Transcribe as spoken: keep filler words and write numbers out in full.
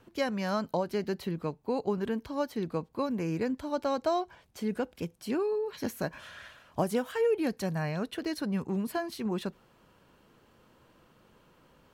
함께하면 어제도 즐겁고 오늘은 더 즐겁고 내일은 더더더 즐겁겠죠 하셨어요. 어제 화요일이었잖아요. 초대 손님 웅산 씨 모셨